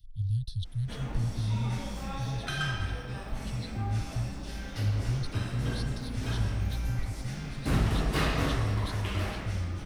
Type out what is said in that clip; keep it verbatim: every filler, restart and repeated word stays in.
The light has gradually broken away and is rounded, just for nothing, and a burst of real satisfaction was caught a few of his eyes, which arms and which